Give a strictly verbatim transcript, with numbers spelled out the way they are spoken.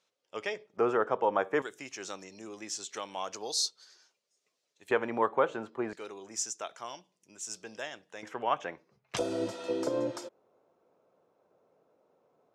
Okay, those are a couple of my favorite features on the new Alesis drum modules. If you have any more questions, please go to alesis dot com. And this has been Dan. Thanks for watching.